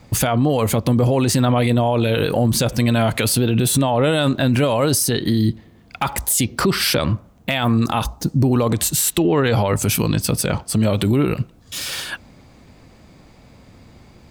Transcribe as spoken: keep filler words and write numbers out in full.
fem år för att de behåller sina marginaler, omsättningen ökar och så vidare. Det är snarare en, en rörelse i aktiekursen än att bolagets story har försvunnit så att säga, som gör att du går ur den.